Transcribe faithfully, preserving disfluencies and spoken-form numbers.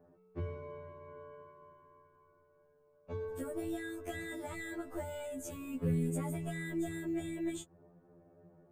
သူနှစ်ယောက်ကလမ်းမခွဲကြည့်ကြကြစကားများမင်းမရှိ